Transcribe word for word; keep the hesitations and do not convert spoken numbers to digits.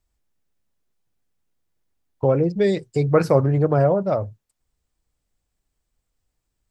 College में एक बार सोनू निगम आया हुआ था।